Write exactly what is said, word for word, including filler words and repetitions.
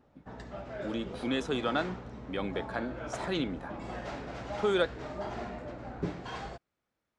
우리 군에서 일어난 명백한 살인입니다. 토요일